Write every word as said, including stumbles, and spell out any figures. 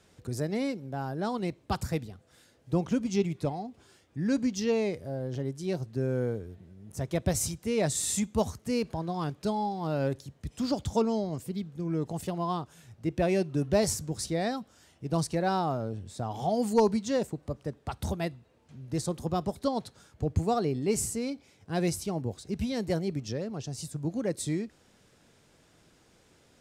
quelques années, ben là on n'est pas très bien. Donc le budget du temps, le budget, euh, j'allais dire, de sa capacité à supporter pendant un temps euh, qui est toujours trop long, Philippe nous le confirmera, des périodes de baisse boursière. Et dans ce cas-là, euh, ça renvoie au budget. Il ne faut peut-être pas trop mettre des sommes trop importantes pour pouvoir les laisser investir en bourse. Et puis il y a un dernier budget, moi j'insiste beaucoup là-dessus.